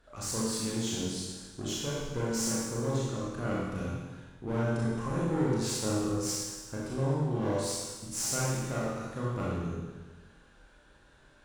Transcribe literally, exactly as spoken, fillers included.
Associations respect their psychological character, while the primary disturbance had long lost its psychical accompaniment.